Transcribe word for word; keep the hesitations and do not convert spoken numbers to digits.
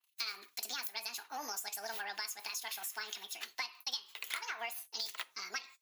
Um, but to be honest, the residential almost looks a little more robust with that structural spline coming through. But again, probably not worth any uh, money.